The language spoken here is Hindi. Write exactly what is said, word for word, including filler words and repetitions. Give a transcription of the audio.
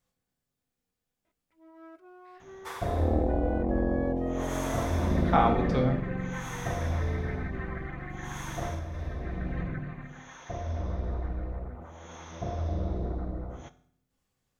हाँ वो तो है।